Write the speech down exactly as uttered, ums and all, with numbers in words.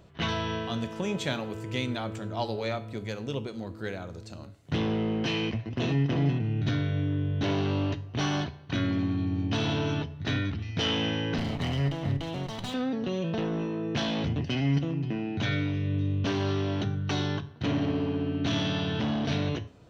On the clean channel with the gain knob turned all the way up, you'll get a little bit more grit out of the tone.